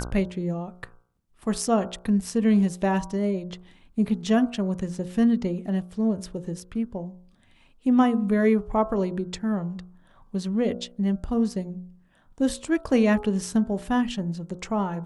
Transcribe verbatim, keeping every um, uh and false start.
patriarch. For such, considering his vast age, in conjunction with his affinity and influence with his people, he might very properly be termed, was rich and imposing, though strictly after the simple fashions of the tribe.